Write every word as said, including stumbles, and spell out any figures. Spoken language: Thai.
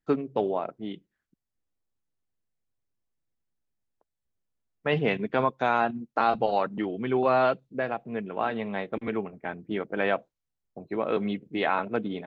ครึ่งตัวพี่ไม่เห็นกรรมการตาบอดอยู่ไม่รู้ว่าได้รับเงินหรือว่ายังไงก็ไม่รู้เหมือนกันพี่แบบเป็นอะไรแบบผมคิดว่าเออมี วี อาร์ ก็ดีน